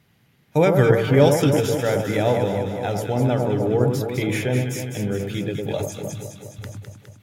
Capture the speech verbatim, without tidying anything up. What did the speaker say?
However, he also described the album as one that rewards patience and repeated lessons.